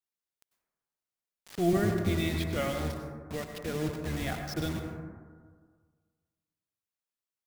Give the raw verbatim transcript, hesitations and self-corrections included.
Four teenage girls were killed in the accident.